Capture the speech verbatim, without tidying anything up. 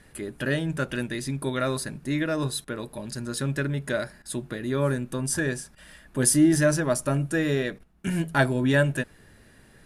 que treinta, treinta y cinco grados centígrados, pero con sensación térmica superior. Entonces, pues sí, se hace bastante agobiante.